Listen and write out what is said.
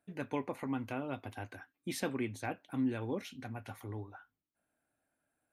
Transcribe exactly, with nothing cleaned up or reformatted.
fet de polpa fermentada de patata i saboritzat amb llavors de matafaluga.